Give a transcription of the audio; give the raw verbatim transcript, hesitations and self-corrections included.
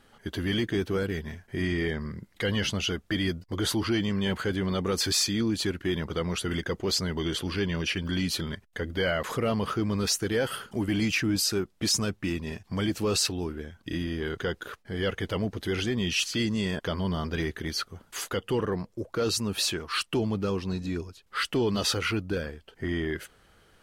Это великое творение. И, конечно же, перед богослужением необходимо набраться сил и терпения, потому что великопостные богослужения очень длительны, когда в храмах и монастырях увеличивается песнопение, молитвословие. И как яркое тому подтверждение чтение канона Андрея Крицкого, в котором указано все, что мы должны делать, что нас ожидает. И